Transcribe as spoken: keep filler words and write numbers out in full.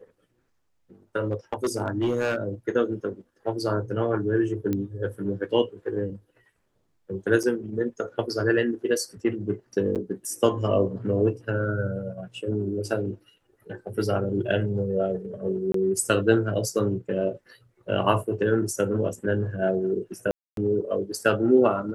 انت لما تحافظ عليها او كده، انت بتحافظ على التنوع البيولوجي في ال- في المحيطات وكده يعني. انت لازم ان انت تحافظ عليها، لان في ناس كتير بت بتصطادها او بتموتها عشان مثلا يحافظ على الامن، او أو يستخدمها اصلا كعفو. تقريبا بيستخدموا اسنانها او بيستخدموا او بيستخدموها